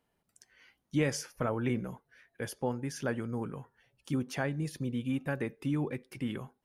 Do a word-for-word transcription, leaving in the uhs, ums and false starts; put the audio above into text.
Jes, fraŭlino, respondis la junulo, kiu ŝajnis mirigita de tiu ekkrio.